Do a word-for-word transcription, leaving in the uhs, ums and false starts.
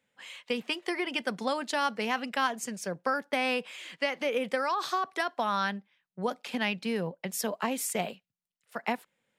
They think they're going to get the blowjob they haven't gotten since their birthday, that, that they're all hopped up on, what can I do? And so I say, for every